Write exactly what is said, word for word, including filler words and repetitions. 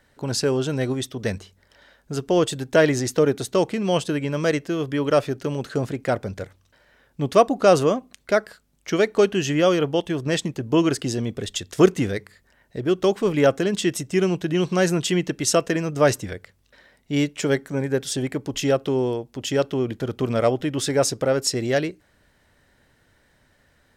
ако не се лъжа, негови студенти. За повече детайли за историята с Толкин можете да ги намерите в биографията му от Хъмфри Карпентър. Но това показва как човек, който е живял и работил в днешните български земи през четвърти век, е бил толкова влиятелен, че е цитиран от един от най-значимите писатели на двайсети век. И човек, нали, дето се вика, по чиято, по чиято литературна работа и до сега се правят сериали.